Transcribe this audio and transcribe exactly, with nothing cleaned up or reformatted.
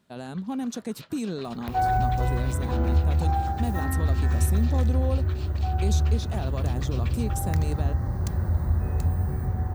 hanem csak egy pillanatnak az érzelme. Tehát, hogy meglátsz valakit a színpadról, és, és elvarázsol a kék szemével.